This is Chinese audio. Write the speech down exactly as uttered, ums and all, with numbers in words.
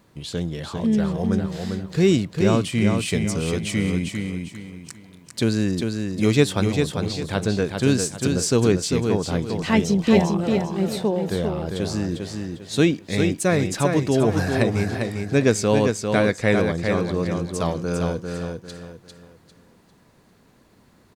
女生也好，这样我们我们可以不要去选择去去。就是就是有些传统，有些传统，它真的就是整个社会的结构，它已经它已经变了，没错，对啊，就是就是，所以所以在差不多我们在年那个时候，大家开的玩笑说，找的